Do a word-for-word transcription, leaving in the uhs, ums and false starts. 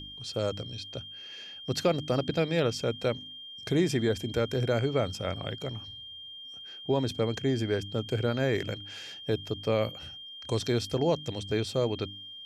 säätämistä. Mutta se kannattaa aina pitää mielessä, että kriisiviestintää tehdään hyvän sään aikana. Huomispäivän kriisiviestintää tehdään eilen. Et tota, koska jos sitä luottamusta ei ole saavutettu